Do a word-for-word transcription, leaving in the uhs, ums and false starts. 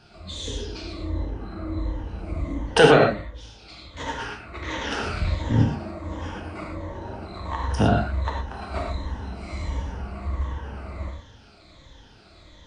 这块啊。